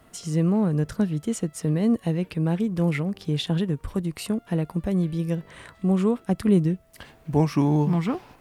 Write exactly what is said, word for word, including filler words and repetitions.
Précisément notre invitée cette semaine avec Marie Dangean qui est chargée de production à la compagnie Bigre. Bonjour à tous les deux. Bonjour. Bonjour.